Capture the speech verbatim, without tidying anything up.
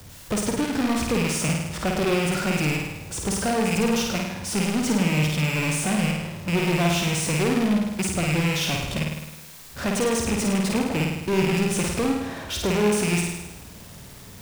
По ступенькам автобуса, в который он заходил, спускалась девушка с удивительно мягкими волосами, выбивавшимися волнами из-под белой шапки. Хотелось протянуть руку и убедиться в том, что волосы